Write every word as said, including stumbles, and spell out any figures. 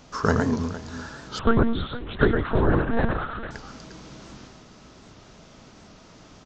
Train speeds straightforward.